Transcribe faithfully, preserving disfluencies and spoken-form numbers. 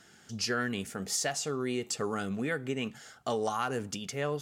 journey from Caesarea to Rome. We are getting a lot of details